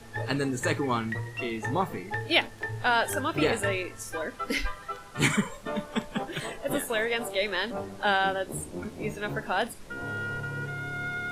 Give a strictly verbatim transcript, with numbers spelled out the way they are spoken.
And then the second one is Muffy. Yeah. Uh, so Muffy yeah. is a slur. It's a slur against gay men. Uh, that's used enough for C O Ds.